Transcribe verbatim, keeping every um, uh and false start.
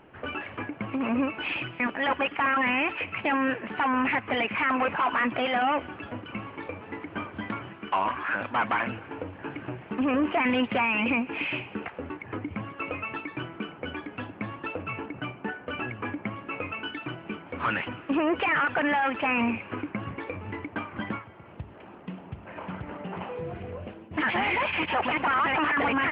លោកបេកងហ៎ខ្ញុំសុំហត្ថលេខាមួយផងបានទេលោកអូបាទបាទចានេះចាអូនេះចាអរគុណលោកចាលោកបេកងសុំហត្ថលេខាមួយមក